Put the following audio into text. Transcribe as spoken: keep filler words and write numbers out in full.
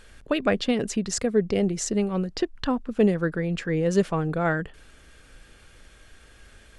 Quite by chance, he discovered Dandy sitting on the tip-top of an evergreen tree as if on guard.